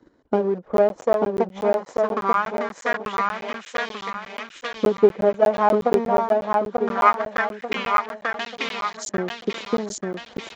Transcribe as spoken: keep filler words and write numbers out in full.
I would press on, I press on, but because I have, because I have, because I have, self-esteem, self-esteem.